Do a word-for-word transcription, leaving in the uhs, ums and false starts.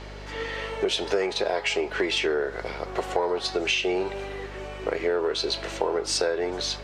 There's some things to actually increase your uh, performance of the machine. Right here where it says performance settings.